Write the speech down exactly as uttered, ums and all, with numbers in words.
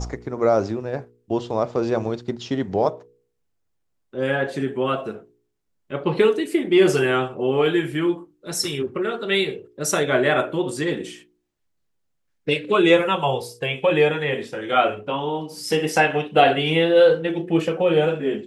aqui no Brasil, né? Bolsonaro fazia muito aquele tira e bota. É, tira e bota. É porque não tem firmeza, né? Ou ele viu. Assim, o problema também, essa galera, todos eles, tem coleira na mão, tem coleira neles, tá ligado? Então, se ele sai muito da linha, o nego puxa a coleira dele.